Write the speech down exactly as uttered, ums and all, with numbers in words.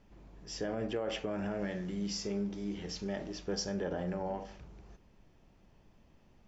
Samuel George Bonham and Lee Seng Gee has met this person that I know of